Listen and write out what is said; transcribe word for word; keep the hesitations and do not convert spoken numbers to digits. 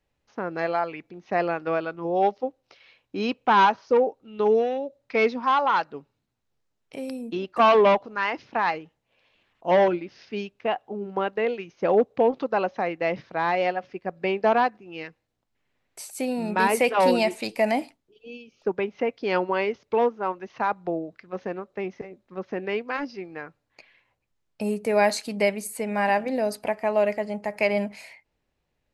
Passando ela ali, pincelando ela no ovo. E passo no queijo ralado. Eita. E coloco na airfry. Olha, fica uma delícia. O ponto dela sair da airfry, ela fica bem douradinha. Sim, bem Mas sequinha olha, fica, né? isso, bem sequinha. É uma explosão de sabor que você não tem, você nem imagina. Eita, eu acho que deve ser maravilhoso para aquela hora que a gente tá querendo.